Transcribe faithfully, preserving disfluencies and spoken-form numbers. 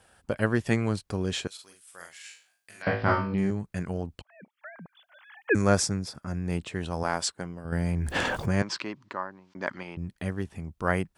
but everything was deliciously fresh, and I found new and old and lessons on nature's Alaska moraine, landscape gardening that made everything bright